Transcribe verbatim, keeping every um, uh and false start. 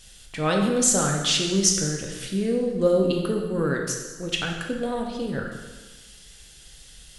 Drawing him aside, she whispered a few low, eager words which I could not hear.